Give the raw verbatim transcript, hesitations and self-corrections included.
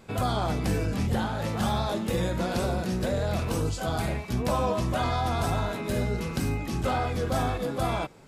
Mange jeg har hjemme her hos dig. Og fanget, fange, fange, fange.